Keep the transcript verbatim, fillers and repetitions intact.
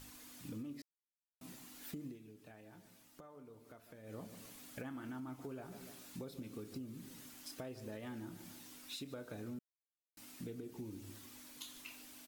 Mix Philly Lutaya, Paulo Cafero, Rama Namakula, Boss Miko Team, Spice Diana, Shiba Karun, Bebe Cool.